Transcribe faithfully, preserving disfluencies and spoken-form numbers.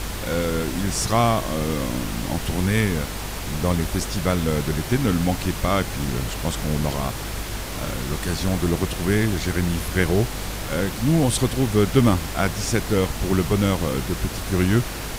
Euh, il sera euh, en tournée dans les festivals de l'été, ne le manquez pas. Et puis euh, je pense qu'on aura euh, l'occasion de le retrouver, Jérémy Frérot. Euh, nous, on se retrouve demain à dix-sept heures pour le bonheur de Petit Curieux.